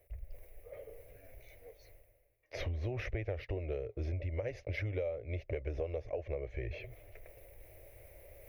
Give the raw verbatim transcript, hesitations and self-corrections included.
Zu so später Stunde sind die meisten Schüler nicht mehr besonders aufnahmefähig.